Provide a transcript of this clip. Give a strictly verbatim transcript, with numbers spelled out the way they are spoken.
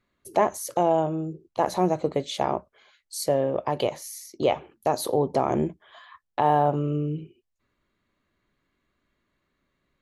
That's um that sounds like a good shout. So I guess, yeah, that's all done. Um